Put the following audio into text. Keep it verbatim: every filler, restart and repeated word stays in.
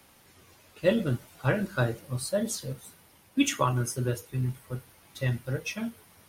Kelvin, Fahrenheit or Celsius? Which one is the best unit for temperature?